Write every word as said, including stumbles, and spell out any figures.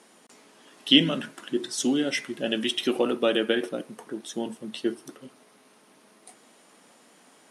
Genmanipuliertes Soja spielt eine wichtige Rolle bei der weltweiten Produktion von Tierfutter.